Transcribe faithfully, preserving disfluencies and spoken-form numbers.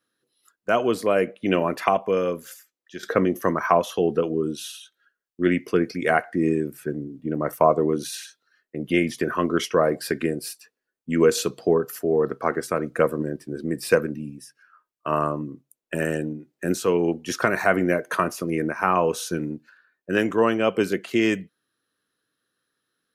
that was like, you know, on top of just coming from a household that was really politically active. And, you know, my father was engaged in hunger strikes against U S support for the Pakistani government in his mid seventies. Um, and, and so just kind of having that constantly in the house, and, and then growing up as a kid,